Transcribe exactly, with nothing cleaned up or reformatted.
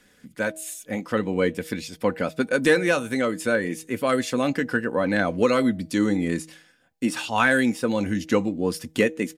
That's an incredible way to finish this podcast. But the only other thing I would say is if I was Sri Lanka cricket right now, what I would be doing is is hiring someone whose job it was to get these